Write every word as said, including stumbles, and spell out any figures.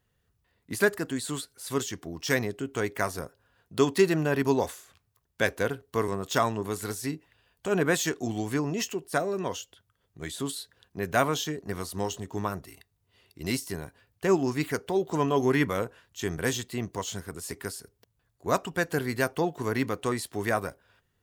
И след като Исус свърши поучението, той каза: да отидем на риболов. Петър първоначално възрази, той не беше уловил нищо цяла нощ, но Исус не даваше невъзможни команди. И наистина, те уловиха толкова много риба, че мрежите им почнаха да се късат. Когато Петър видя толкова риба, той изповяда: